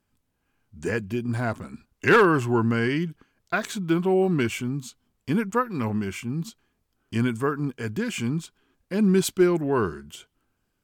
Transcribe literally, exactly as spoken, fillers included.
That didn't happen. Errors were made, accidental omissions, inadvertent omissions, inadvertent additions, and misspelled words.